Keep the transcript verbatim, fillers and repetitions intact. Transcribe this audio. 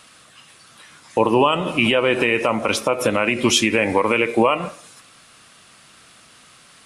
Orduan, hilabeteetan prestatzen aritu ziren gordelekuan,